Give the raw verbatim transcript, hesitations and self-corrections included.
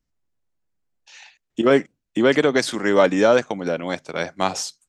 Igual, igual creo que su rivalidad es como la nuestra, es más